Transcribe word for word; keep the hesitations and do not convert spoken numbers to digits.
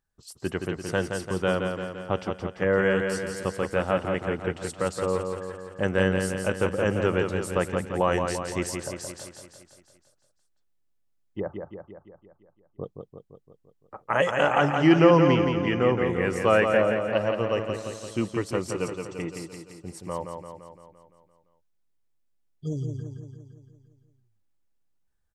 the different scents for them, how to prepare it, and stuff like that, how to make a good espresso, and then at the end of it, it's like a blind taste test. Yeah, yeah, yeah, yeah, yeah. I, I, you know me, you know me. It's like I, I have a, like a super sensitive taste and smell.